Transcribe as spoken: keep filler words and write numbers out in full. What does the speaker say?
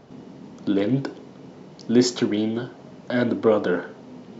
Lind, Listerine and Brother.